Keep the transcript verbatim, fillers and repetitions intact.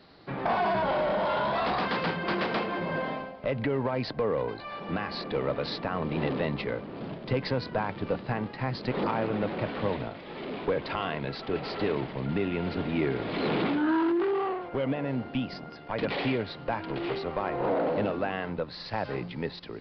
Edgar Rice Burroughs, master of astounding adventure, takes us back to the fantastic island of Caprona, where time has stood still for millions of years. Where men and beasts fight a fierce battle for survival in a land of savage mystery.